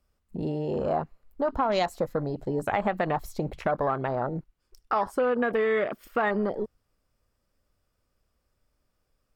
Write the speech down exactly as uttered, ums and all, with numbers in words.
Yeah. No polyester for me, please. I have enough stink trouble on my own. Also, another fun